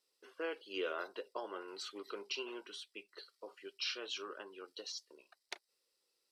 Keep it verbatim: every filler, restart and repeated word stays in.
The third year, the omens will continue to speak of your treasure and your destiny.